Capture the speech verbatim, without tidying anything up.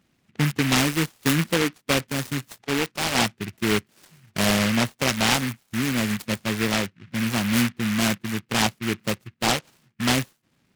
quanto mais essência da Expert nós temos que colocar lá, porque é, o nosso trabalho em si, né, a gente vai fazer lá o planejamento, o método, o tráfego, etcétera e tal, mas